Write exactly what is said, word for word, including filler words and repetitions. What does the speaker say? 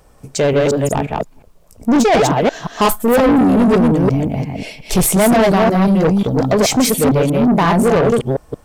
Cerrahımız var. Bu cerrahi hastaların yeni görünümlerine, kesilen organların yokluğuna, alışmış sürelerinin benzer olduğu